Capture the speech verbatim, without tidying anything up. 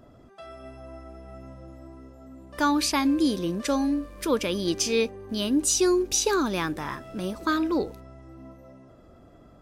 高山密林中住着一只年轻漂亮的梅花鹿。